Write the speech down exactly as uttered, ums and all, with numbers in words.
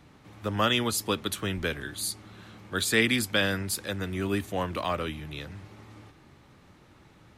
The money was split between bidders, Mercedes-Benz and the newly formed auto union.